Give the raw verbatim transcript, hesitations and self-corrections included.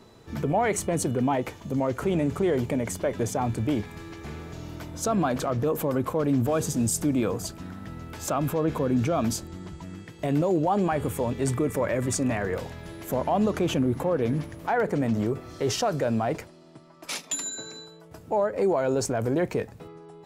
The more expensive the mic, the more clean and clear you can expect the sound to be. Some mics are built for recording voices in studios, some for recording drums, and no one microphone is good for every scenario. For on-location recording, I recommend you a shotgun mic or a wireless lavalier kit.